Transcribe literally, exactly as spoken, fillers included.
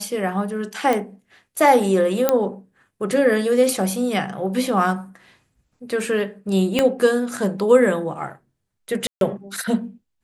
气，然后就是太在意了，因为我我这个人有点小心眼，我不喜欢就是你又跟很多人玩儿。